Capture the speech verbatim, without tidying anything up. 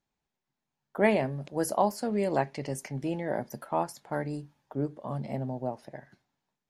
Graham was also re-elected as convener of the cross-party Group on Animal Welfare.